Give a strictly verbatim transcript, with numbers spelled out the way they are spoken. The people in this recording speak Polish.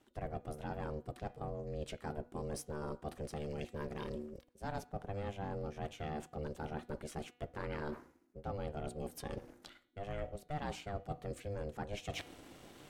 którego pozdrawiam, podklepał mi ciekawy pomysł na podkręcenie moich nagrań. Zaraz po premierze możecie w komentarzach napisać pytania do mojego rozmówcy. Jeżeli uzbiera się pod tym filmem dwadzieścia